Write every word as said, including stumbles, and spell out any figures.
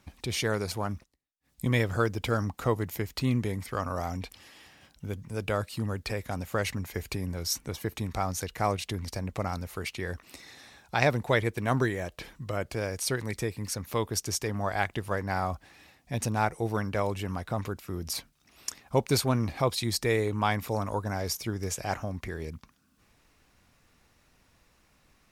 to share this one. You may have heard the term COVID fifteen being thrown around, the the dark humored take on the freshman fifteen, those those fifteen pounds that college students tend to put on the first year. I haven't quite hit the number yet, but uh, it's certainly taking some focus to stay more active right now and to not overindulge in my comfort foods. Hope this one helps you stay mindful and organized through this at-home period.